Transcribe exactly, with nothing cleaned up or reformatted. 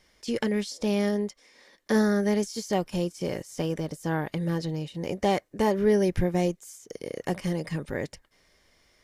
Do you understand uh, that it's just okay to say that it's our imagination? It- That that really provides uh, a kind of comfort.